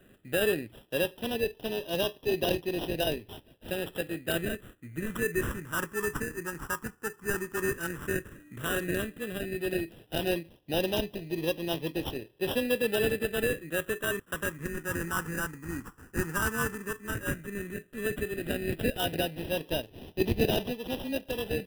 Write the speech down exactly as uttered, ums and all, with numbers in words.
ধরুন রক্ষণাবেক্ষণে অভাবকে দায়িত্ব রেখে দেয়। সংস্থাটির দাবি, ব্রিজে বেশি ভার পড়েছে এবং সঠিক প্রক্রিয়ার বিপরীত অংশে ভার নিয়ন্ত্রণ হয়নি বলেই এমন মর্মান্তিক দুর্ঘটনা ঘটেছে। প্রসঙ্গত বলা যেতে পারে, গতকাল হঠাৎ ভেঙে পড়ে মাঝরাত ব্রিজ। এই ভয়াবহ দুর্ঘটনায় একদিনের মৃত্যু হয়েছে বলে জানিয়েছে আজ রাজ্য সরকার। এদিকে রাজ্য প্রশাসনের তরফে